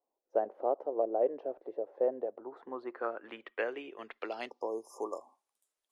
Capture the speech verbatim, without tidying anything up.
Sein Vater war leidenschaftlicher Fan der Bluesmusiker Lead Belly und Blind Boy Fuller.